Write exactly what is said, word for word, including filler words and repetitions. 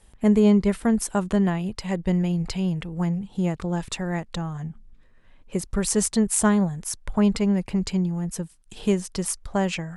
and the indifference of the night had been maintained when he had left her at dawn, his persistent silence pointing the continuance of his displeasure